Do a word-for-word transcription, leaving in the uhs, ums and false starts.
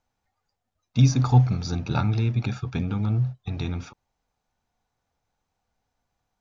Diese Gruppen sind langlebige Verbindungen, in denen